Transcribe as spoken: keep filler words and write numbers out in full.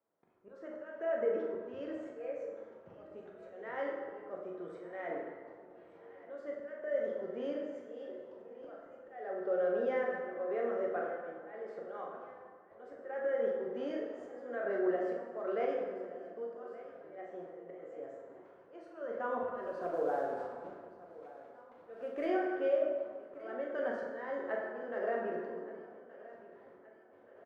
No se trata de discutir si es constitucional o inconstitucional. No se trata de discutir si esto afecta a la autonomía de los gobiernos departamentales o no. No se trata de discutir si es una regulación por ley de los institutos de las intendencias. Eso lo dejamos para los abogados. Lo que creo es que el Parlamento Nacional ha tenido una gran virtud.